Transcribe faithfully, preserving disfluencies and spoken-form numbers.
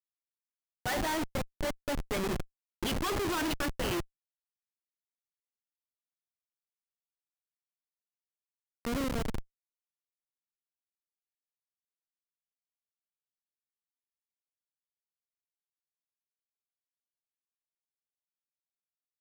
Vai dar jeito. E quantos anos você tem?